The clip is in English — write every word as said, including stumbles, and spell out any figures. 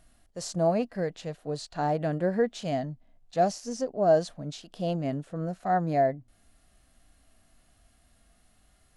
The snowy kerchief was tied under her chin, just as it was when she came in from the farmyard.